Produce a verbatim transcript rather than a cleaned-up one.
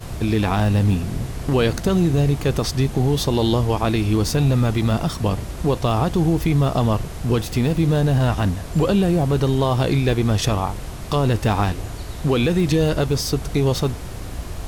للعالمين، ويقتضي ذلك تصديقه صلى الله عليه وسلم بما أخبر، وطاعته فيما أمر، واجتناب ما نهى عنه، وألا يعبد الله إلا بما شرع. قال تعالى: والذي جاء بالصدق وصدق